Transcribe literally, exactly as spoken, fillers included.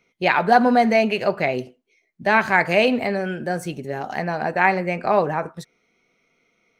ja, op dat moment denk ik, oké, okay, daar ga ik heen en dan, dan zie ik het wel. En dan uiteindelijk denk ik, oh, dan had ik misschien